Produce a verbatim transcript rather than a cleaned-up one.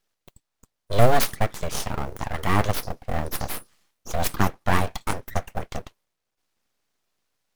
Lewis quickly showed that regardless of appearances, she was quite bright and quick-witted.